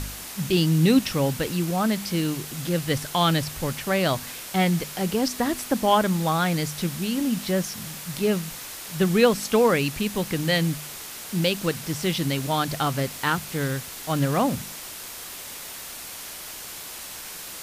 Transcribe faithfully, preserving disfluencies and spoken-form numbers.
being neutral, but you wanted to give this honest portrayal. And I guess that's the bottom line, is to really just give the real story. People can then make what decision they want of it after on their own.